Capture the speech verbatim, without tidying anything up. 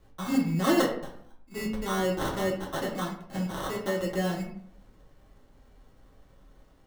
I know it, replied Hope, but must consider the gun.